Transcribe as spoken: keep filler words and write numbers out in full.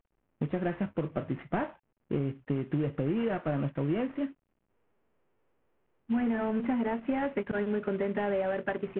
Muchas gracias por participar. Este, tu despedida para nuestra audiencia. Bueno, muchas gracias. Estoy muy contenta de haber participado